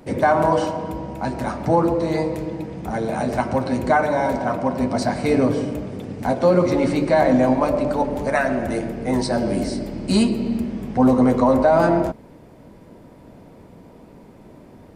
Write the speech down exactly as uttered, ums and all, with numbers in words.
Estamos al transporte, al, al transporte de carga, al transporte de pasajeros, a todo lo que significa el neumático grande en San Luis. Y, por lo que me contaban,